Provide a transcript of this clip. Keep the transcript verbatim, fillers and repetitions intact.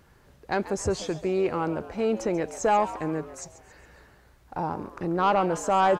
Emphasis should be on the painting itself and, it's, um, and not on the sides.